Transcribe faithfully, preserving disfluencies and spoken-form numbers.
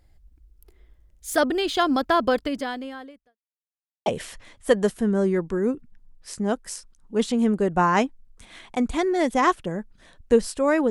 सभनें शा मता बरते जाने आह्‌ले "Life," said the familiar brute, Snooks, wishing him goodbye. And ten minutes after, the story was